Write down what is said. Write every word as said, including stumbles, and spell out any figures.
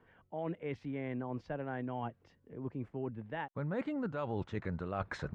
on S E N on Saturday night. Looking forward to that. When making the double chicken deluxe at